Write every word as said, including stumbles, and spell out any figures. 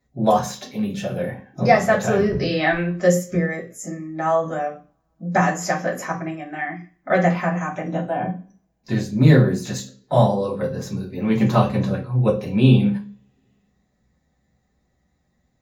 lust in each other. Yes, absolutely. And the spirits and all the bad stuff that's happening in there, or that had happened in there. There's mirrors just all over this movie, and we can talk into like what they mean.